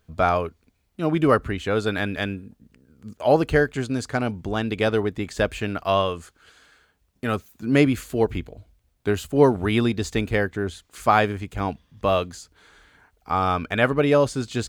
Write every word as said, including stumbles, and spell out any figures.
about, you know, we do our pre-shows, and, and, and all the characters in this kind of blend together with the exception of, you know, maybe four people. There's four really distinct characters, five if you count Bugs. Um, and everybody else is just